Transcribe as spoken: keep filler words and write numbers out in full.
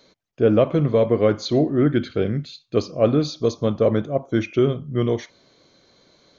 Der Lappen war bereits so ölgetränkt, dass alles, was man damit abwischte, nur noch